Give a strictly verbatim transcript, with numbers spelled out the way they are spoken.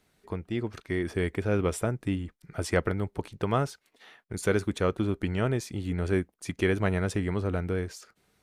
contigo porque se ve que sabes bastante y así aprendo un poquito más. Me gustaría escuchar tus opiniones y no sé, si quieres mañana seguimos hablando de esto.